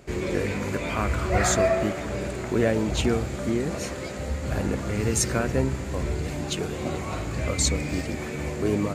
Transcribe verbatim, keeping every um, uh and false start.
The, the park also big. We are in Jewel here, and the Palace Garden of Jewel here also beautiful. We must